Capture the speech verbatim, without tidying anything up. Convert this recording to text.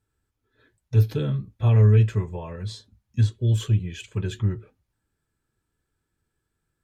The term pararetrovirus is also used for this group.